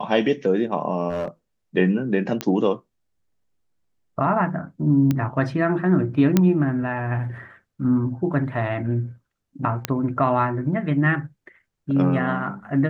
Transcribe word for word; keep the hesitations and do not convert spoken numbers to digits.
họ hay biết tới thì họ đến đến thăm thú thôi. Có bạn ạ. Ừ, đảo Cò Chiang khá nổi tiếng nhưng mà là ừ, khu quần thể bảo tồn cò lớn nhất Việt Nam. Thì Ờ, à, ở đây